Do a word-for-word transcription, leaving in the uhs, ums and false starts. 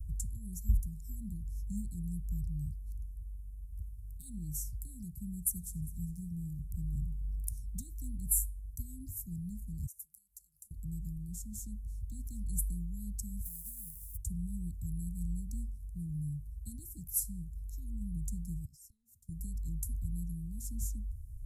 always have to handle you and your partner. Anyways, go in the comment section and give me your opinion. Do you think it's time for Nicholas to get into another relationship? Do you think it's the right time for him to marry another lady or no? And if it's you, how long would you give yourself to get into another relationship?